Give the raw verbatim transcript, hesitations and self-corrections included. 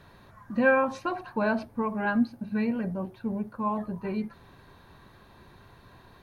There are software programs available to record the data.